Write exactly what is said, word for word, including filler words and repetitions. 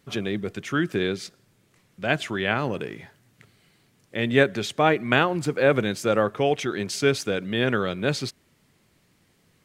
But the truth is, that's reality. And yet, despite mountains of evidence that our culture insists that men are unnecessary,